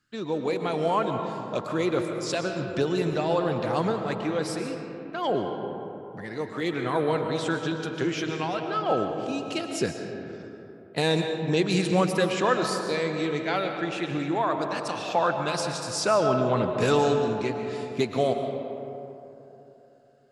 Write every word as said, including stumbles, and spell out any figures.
do go wave my wand and uh, create a seven billion dollar endowment like U S C? No. Am I going to go create an R one research institution and all that? No, he gets it. And maybe he's one step short of saying, you know, you got to appreciate who you are, but that's a hard message to sell when you want to build and get, get going.